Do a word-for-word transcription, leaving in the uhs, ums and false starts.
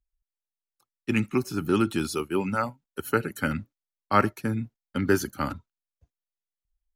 It includes the villages of Ilnau, Efretikon, Ottikon and Bezekon.